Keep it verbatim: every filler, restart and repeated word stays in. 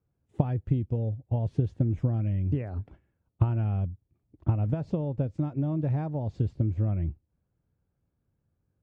five people, all systems running. Yeah. On a on a vessel that's not known to have all systems running.